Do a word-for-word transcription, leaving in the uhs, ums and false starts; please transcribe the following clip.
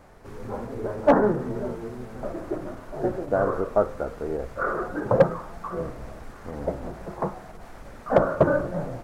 Time for pasta, so yeah.